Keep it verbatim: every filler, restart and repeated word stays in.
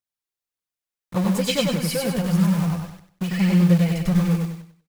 А вот зачем ты все это узнала? Михаил удаляет пароль.